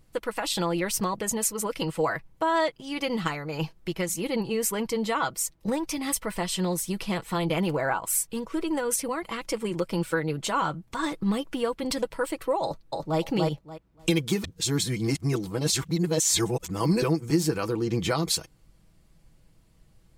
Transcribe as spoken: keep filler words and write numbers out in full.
The professional your small business was looking for. But you didn't hire me because you didn't use LinkedIn Jobs. LinkedIn has professionals you can't find anywhere else, including those who aren't actively looking for a new job, but might be open to the perfect role, like me. Like, like, In a given don't visit other leading job sites.